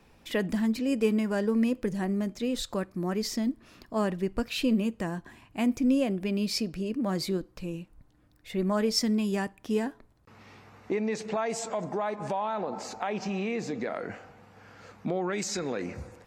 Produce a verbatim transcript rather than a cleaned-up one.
श्रद्धांजलि देने वालों में प्रधानमंत्री स्कॉट मॉरिसन और विपक्षी नेता एंथनी एल्बनीज़ी भी मौजूद थे। श्री मॉरिसन ने याद किया, In this place of great violence eighty years ago, more recently,